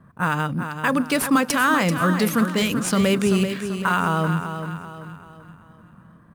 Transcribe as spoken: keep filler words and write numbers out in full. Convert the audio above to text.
um, I would give my time or different things. So maybe um,